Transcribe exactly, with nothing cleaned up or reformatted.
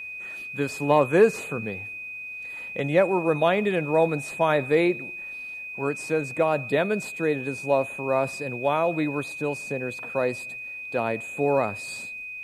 this love is for me. And yet we're reminded in Romans five eight, where it says, God demonstrated his love for us, and while we were still sinners, Christ died for us.